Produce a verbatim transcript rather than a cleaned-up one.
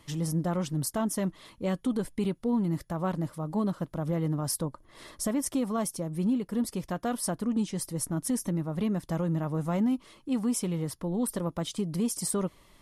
железнодорожным станциям и оттуда в переполненных товарных вагонах отправляли на восток. Советские власти обвинили крымских татар в сотрудничестве с нацистами во время Второй мировой войны и выселили с полуострова почти двести сорок